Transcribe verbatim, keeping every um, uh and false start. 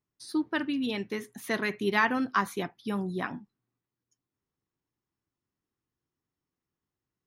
supervivientes se retiraron hacia Pyongyang.